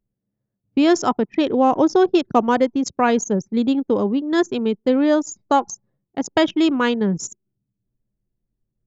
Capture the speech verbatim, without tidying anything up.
Fears of a trade war also hit commodities prices, leading to a weakness in materials stocks, especially miners.